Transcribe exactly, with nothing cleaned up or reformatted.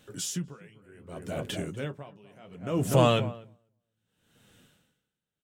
super angry about that too. They're probably having no fun.